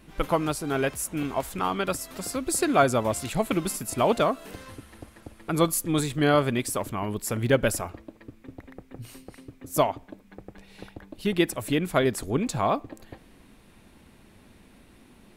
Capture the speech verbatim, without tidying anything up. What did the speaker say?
bekommen das in der letzten Aufnahme, dass das so ein bisschen leiser war. Ich hoffe, du bist jetzt lauter. Ansonsten muss ich mir, für die nächste Aufnahme wird es dann wieder besser. So. Hier geht es auf jeden Fall jetzt runter.